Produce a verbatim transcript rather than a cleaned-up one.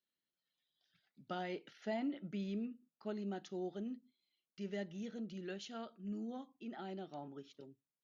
Bei Fan-Beam-Kollimatoren divergieren die Löcher nur in eine Raumrichtung.